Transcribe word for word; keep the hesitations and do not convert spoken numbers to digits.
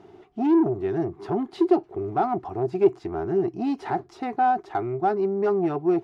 이 문제는 정치적 공방은 벌어지겠지만은 이 자체가 장관 임명 여부에